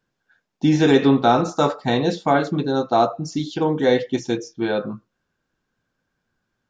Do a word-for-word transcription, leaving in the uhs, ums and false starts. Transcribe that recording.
Diese Redundanz darf keinesfalls mit einer Datensicherung gleichgesetzt werden.